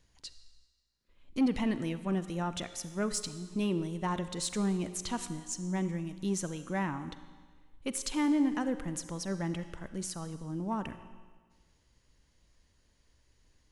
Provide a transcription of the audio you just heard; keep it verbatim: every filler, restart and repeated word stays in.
Independently of one of the objects of roasting, namely that of destroying its toughness and rendering it easily ground, its tannin and other principles are rendered partly soluble in water.